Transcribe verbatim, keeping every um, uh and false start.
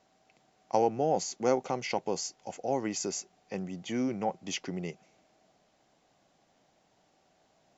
our malls welcome shoppers of all races and we do not discriminate